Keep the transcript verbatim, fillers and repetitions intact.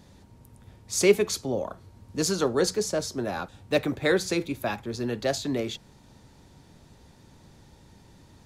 SafeXplore. This is a risk assessment app that compares safety factors in a destination